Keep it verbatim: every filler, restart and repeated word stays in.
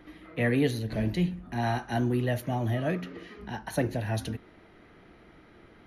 areas of the county, uh, and we left Malin Head out. Uh, I think that has to be